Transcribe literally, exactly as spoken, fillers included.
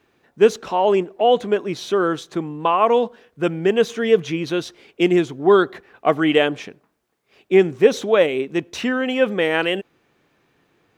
This calling ultimately serves to model the ministry of Jesus in His work of redemption. In this way, the tyranny of man and